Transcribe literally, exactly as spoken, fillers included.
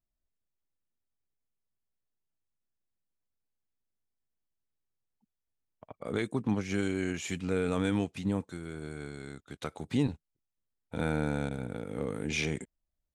Ah bah écoute, moi je, je suis de la, la même opinion que, que ta copine. Euh, j'ai